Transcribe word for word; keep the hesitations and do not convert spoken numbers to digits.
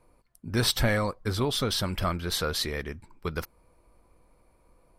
This tale is also sometimes associated with the